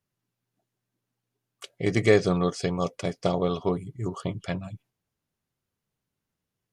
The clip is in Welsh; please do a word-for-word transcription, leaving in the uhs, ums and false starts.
Eiddigeddwn wrth ei mortaeth dawel hwy uwch ein pennau.